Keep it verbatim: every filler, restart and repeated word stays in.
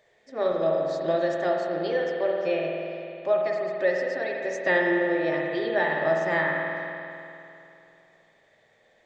los, los de Estados Unidos porque, porque sus precios ahorita están muy arriba. O sea,